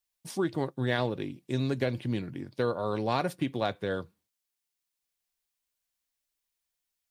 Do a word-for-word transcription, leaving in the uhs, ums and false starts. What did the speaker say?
frequent reality in the gun community. There are a lot of people out there